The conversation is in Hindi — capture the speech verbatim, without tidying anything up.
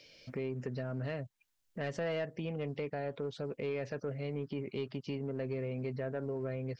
पे इंतजाम है। ऐसा है यार, तीन घंटे का है तो सब ए, ऐसा तो है नहीं कि एक ही चीज में लगे रहेंगे, ज्यादा लोग आएंगे।